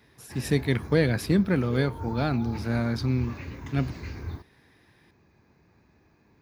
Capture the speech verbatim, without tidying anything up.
Sí sé que él juega, siempre lo veo jugando, o sea, es un, una